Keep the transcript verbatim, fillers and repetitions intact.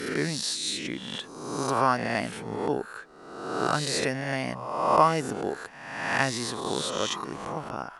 book, understand the man by the book as is of course logically proper.